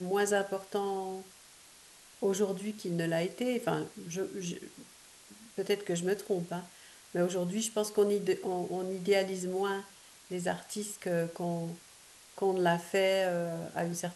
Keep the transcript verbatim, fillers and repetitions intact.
moins important aujourd'hui qu'il ne l'a été. Enfin, je, je, peut-être que je me trompe, hein, mais aujourd'hui, je pense qu'on idé, on, on idéalise moins les artistes qu'on qu'on ne l'a fait euh, à une certaine